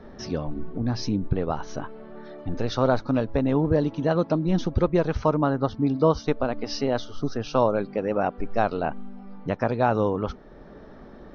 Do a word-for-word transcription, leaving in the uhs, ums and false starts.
una simple baza. En tres horas con el P N V ha liquidado también su propia reforma de dos mil doce para que sea su sucesor el que deba aplicarla, y ha cargado los